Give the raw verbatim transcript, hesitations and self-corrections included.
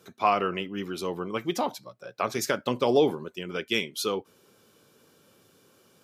Potter, Nate Reavers over. And like we talked about that. Dante Scott dunked all over him at the end of that game. So